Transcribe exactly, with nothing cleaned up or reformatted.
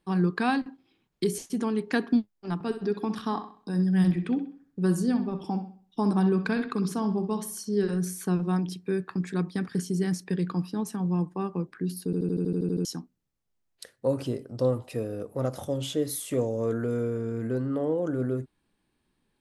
dans le local. Et si dans les quatre mois, on n'a pas de contrat euh, ni rien du tout, vas-y, on va prendre, prendre un local. Comme ça, on va voir si euh, ça va un petit peu, comme tu l'as bien précisé, inspirer confiance et on va avoir euh, plus euh, Ok, donc euh, on a tranché sur le, le nom, le,